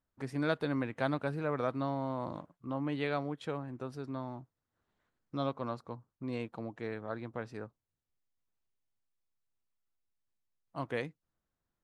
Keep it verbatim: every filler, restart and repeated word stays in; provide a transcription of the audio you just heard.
Que cine latinoamericano casi la verdad no, no me llega mucho, entonces no, no lo conozco, ni como que alguien parecido. Ok.